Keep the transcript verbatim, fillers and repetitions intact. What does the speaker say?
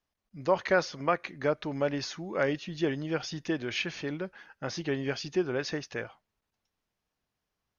Dorcas McGatto-Malesu a étudié à l'université de Sheffield ainsi qu'à l'université de Leicester.